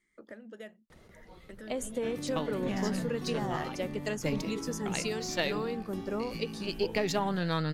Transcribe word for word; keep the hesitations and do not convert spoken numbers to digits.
بتكلم بجد. Este hecho provocó su retirada, ya que tras cumplir su sanción no encontró equipo. It goes on and on and